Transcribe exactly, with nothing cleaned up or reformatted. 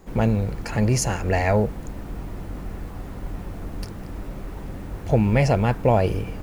มันครั้งที่สามแล้วผมไม่สามารถปล่อย